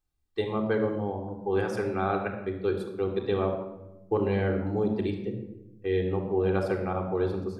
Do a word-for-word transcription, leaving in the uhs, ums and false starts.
tema, pero no, no podés hacer nada al respecto. Eso creo que te va a poner muy triste, eh, no poder hacer nada por eso. Entonces